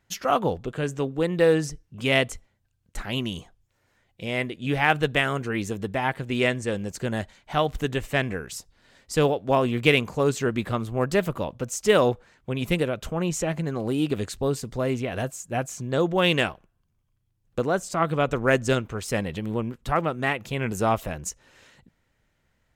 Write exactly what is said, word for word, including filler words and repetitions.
struggle because the windows get tiny. And you have the boundaries of the back of the end zone that's going to help the defenders. So while you're getting closer, it becomes more difficult. But still, when you think about twenty-second in the league of explosive plays, yeah, that's that's no bueno. But let's talk about the red zone percentage. I mean, when we're talking about Matt Canada's offense,